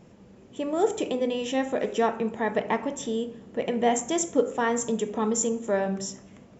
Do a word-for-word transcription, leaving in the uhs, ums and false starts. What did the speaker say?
he moved to Indonesia for a job in private equity where investors put funds into promising firms